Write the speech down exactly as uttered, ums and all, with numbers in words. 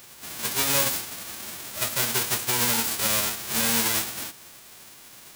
It will not affect the performance uh, in any way.